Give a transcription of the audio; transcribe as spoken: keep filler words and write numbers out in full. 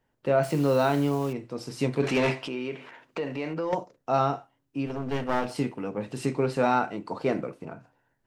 te va haciendo daño y entonces siempre tienes que ir tendiendo a ir donde va el círculo, pero este círculo se va encogiendo al final.